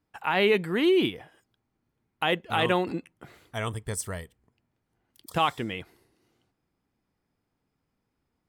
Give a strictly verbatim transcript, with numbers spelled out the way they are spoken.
I agree. I, I, I don't, don't... I don't think that's right. Talk to me.